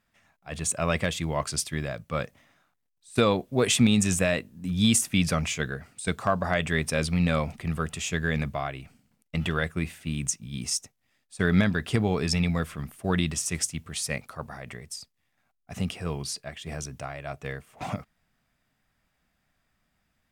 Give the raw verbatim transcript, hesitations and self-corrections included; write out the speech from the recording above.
I just, I like how she walks us through that. But so what she means is that the yeast feeds on sugar. So carbohydrates, as we know, convert to sugar in the body and directly feeds yeast. So remember, kibble is anywhere from forty to sixty percent carbohydrates. I think Hills actually has a diet out there for